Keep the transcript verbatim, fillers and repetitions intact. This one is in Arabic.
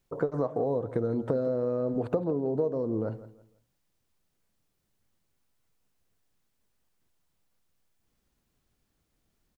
كذا حوار كده. انت مهتم بالموضوع ده ولا؟